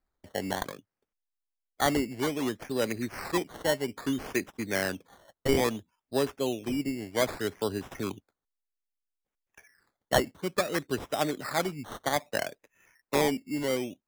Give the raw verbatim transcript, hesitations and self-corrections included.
on Manning. I mean, really and truly, I mean, he's six seven, two sixty, man, and was the leading rusher for his team. Like, put that in perspective. I mean, how did he stop that? And, you know,